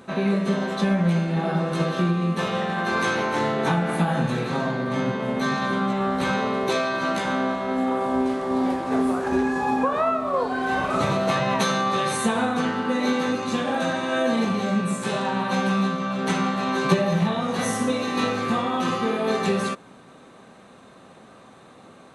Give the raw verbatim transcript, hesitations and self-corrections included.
It don't turn me out to keep. I'm finally home. There's something turning inside that helps me conquer this.